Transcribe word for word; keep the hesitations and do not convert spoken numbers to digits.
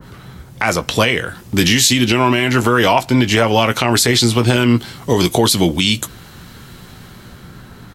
as a player? Did you see the general manager very often? Did you have a lot of conversations with him over the course of a week?